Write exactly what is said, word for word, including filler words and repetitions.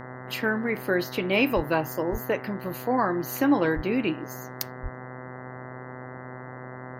The term refers to naval vessels that can perform similar duties.